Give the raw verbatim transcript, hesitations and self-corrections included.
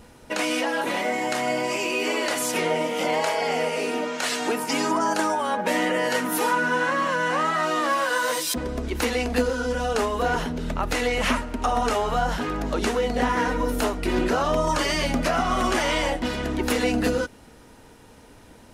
Feeling good all over, I'm feeling hot all over. Oh, you and I were fucking golden, golden. You're feeling good.